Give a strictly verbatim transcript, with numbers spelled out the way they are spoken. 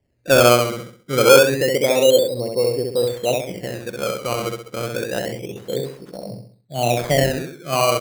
Um, well, we said about it, and like, what was your first question? About, about, about, about, about, about, about, about, about, about,